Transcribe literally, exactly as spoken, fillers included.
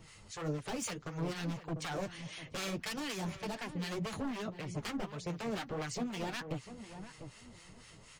solo de Pfizer, como ya han escuchado. Eh, Canarias espera que a finales de julio el setenta por ciento de la población mediana